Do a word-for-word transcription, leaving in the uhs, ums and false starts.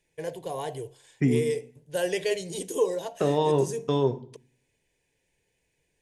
a tu caballo, Sí, eh, darle cariñito, ¿verdad? todo, Entonces, todo.